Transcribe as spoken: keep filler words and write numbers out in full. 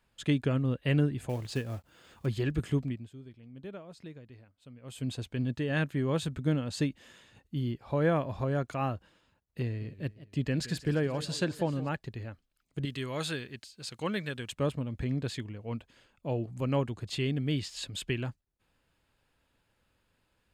måske gøre noget andet i forhold til at, at hjælpe klubben i dens udvikling. Men det, der også ligger i det her, som jeg også synes er spændende, det er, at vi jo også begynder at se i højere og højere grad, øh, at de danske spillere jo også selv får noget magt i det her. Fordi det er jo også et, altså grundlæggende er det jo et spørgsmål om penge, der cirkulerer rundt, og hvornår du kan tjene mest som spiller.